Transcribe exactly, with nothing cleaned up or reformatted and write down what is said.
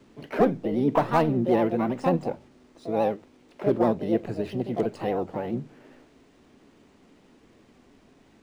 could be behind the aerodynamic centre. So there could well be a position if you've got a tailplane